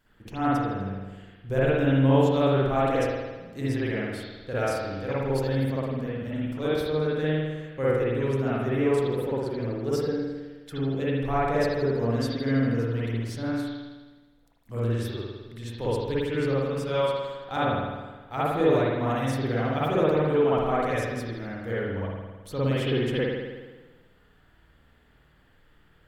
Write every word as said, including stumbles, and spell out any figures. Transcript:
content better than most other podcast Instagrams that I see. They don't post any fucking thing, any clips for the thing, or if they do, it's not videos where the folks are going to listen to any podcast clip on Instagram and it doesn't make any sense. Or they just, just post pictures of themselves. I don't know. I feel like my Instagram, I feel like I'm doing my podcast Instagram very well. So make sure you check it.